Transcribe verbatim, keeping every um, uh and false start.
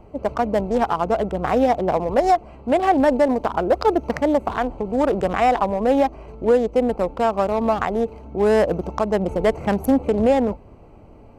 يتقدم بها أعضاء الجمعية العمومية، منها المادة المتعلقة بالتخلف عن حضور الجمعية العمومية ويتم توقيع غرامة عليه وبتقدم بسداد خمسين بالمئة من